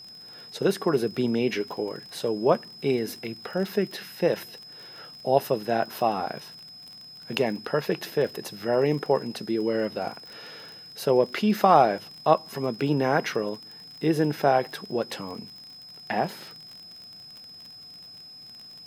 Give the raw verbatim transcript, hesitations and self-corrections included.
So this chord is a B major chord. So what is a perfect fifth off of that five? Again, perfect fifth. It's very important to be aware of that. So a P five up from a B natural is in fact what tone? F?